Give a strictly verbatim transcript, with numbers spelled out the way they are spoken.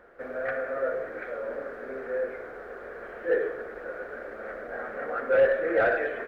I just